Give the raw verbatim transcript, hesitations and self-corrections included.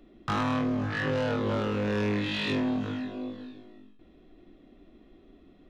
On television.